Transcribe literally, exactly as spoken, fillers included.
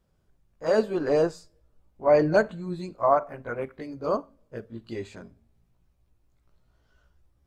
as well as while not using or interacting the application.